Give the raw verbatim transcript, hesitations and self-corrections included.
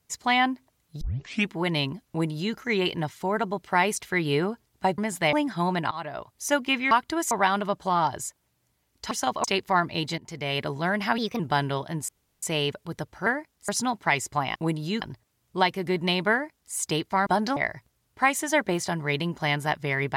plan, you keep winning when you create an affordable price for you by Misleading Home and Auto. So give your talk to us a round of applause. Talk yourself a State Farm agent today to learn how you can bundle and save with the per personal price plan. When you, like a good neighbor, State Farm bundle. Prices are based on rating plans that vary by